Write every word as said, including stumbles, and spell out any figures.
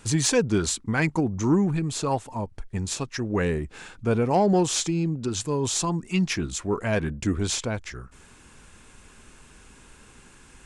As he said this, Mankell drew himself up in such a way that it almost seemed as though some inches were added to his stature.